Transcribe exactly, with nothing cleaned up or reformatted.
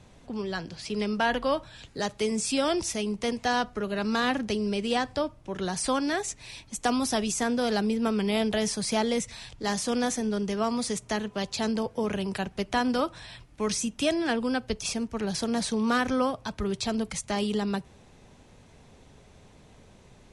acumulando. Sin embargo, la atención se intenta programar de inmediato por las zonas. Estamos avisando de la misma manera en redes sociales las zonas en donde vamos a estar bachando o reencarpetando, por si tienen alguna petición por la zona, sumarlo, aprovechando que está ahí la máquina.